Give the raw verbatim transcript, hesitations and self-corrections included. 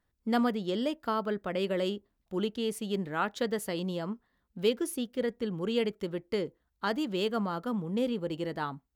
நமது எல்லைக் காவல் படைகளை, புலிகேசியின் ராட்சத சைனியம், வெகு சீக்கிரத்தில் முறியடித்துவிட்டு, அதிவேகமாக முன்னேறி வருகிறதாம்.